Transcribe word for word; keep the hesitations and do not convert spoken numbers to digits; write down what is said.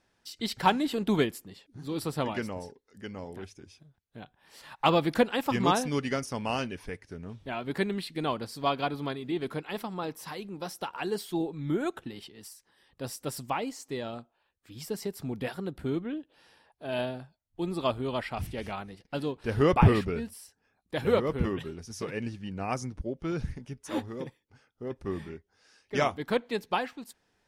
Ich, ich kann nicht und du willst nicht. So ist das ja meistens. Genau, genau, ja. richtig. Ja. Aber wir können einfach wir mal... Wir nutzen nur die ganz normalen Effekte, ne? Ja, wir können nämlich, genau, das war gerade so meine Idee, wir können einfach mal zeigen, was da alles so möglich ist. Das, das weiß der, wie hieß das jetzt, moderne Pöbel, äh, unserer Hörerschaft ja gar nicht. Also der Hörpöbel. Beispiels, der, der Hörpöbel. Hörpöbel. Das ist so ähnlich wie Nasenpropel, gibt's auch Hör, Hörpöbel. Genau, ja. Wir könnten jetzt beispielsweise